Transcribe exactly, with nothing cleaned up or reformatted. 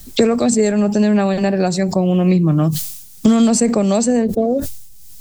yo lo considero no tener una buena relación con uno mismo, ¿no? Uno no se conoce del todo